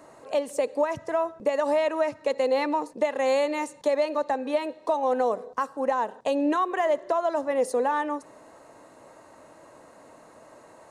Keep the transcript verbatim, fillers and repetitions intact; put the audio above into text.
el secuestro de dos héroes que tenemos de rehenes, que vengo también con honor a jurar en nombre de todos los venezolanos.